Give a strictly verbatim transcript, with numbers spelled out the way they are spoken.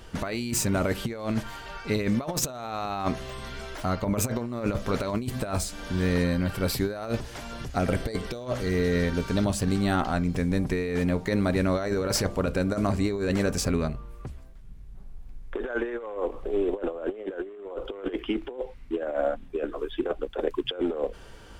país, en la región. Eh, vamos a, a conversar con uno de los protagonistas de nuestra ciudad al respecto. Eh, lo tenemos en línea al intendente de Neuquén, Mariano Gaido. Gracias por atendernos. Diego y Daniela te saludan. ¿Qué tal, Diego? Y bueno, Daniela, Diego, a todo el equipo y a, y a los vecinos que están escuchando